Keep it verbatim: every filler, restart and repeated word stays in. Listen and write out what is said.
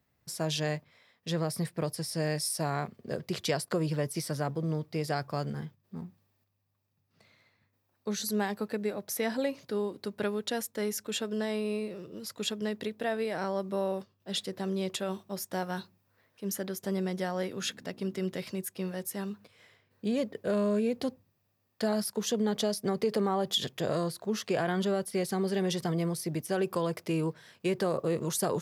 sa, že, že vlastne v procese sa tých čiastkových vecí sa zabudnú tie základné. No. Už sme ako keby obsiahli tú, tú prvú časť tej skúšobnej, skúšobnej prípravy, alebo ešte tam niečo ostáva, kým sa dostaneme ďalej už k takým tým technickým veciam? Je, je to tá skúšobná časť, no tieto malé č- č- skúšky, aranžovacie, samozrejme, že tam nemusí byť celý kolektív. Je to, už sa, už